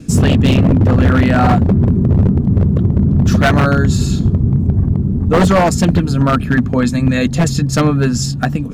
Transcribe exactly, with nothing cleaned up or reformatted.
sleeping, deliria, tremors. Those are all symptoms of mercury poisoning. They tested some of his, I think,